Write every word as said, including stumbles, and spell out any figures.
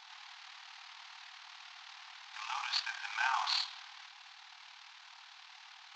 You'll notice that the mouse